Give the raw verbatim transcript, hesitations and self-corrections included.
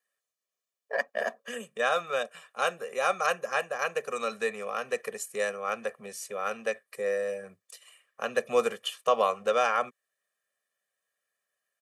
يا عم، عند يا عم عند عند عندك رونالدينيو، وعندك كريستيانو، وعندك ميسي، وعندك آه، عندك مودريتش طبعا، ده بقى يا عم.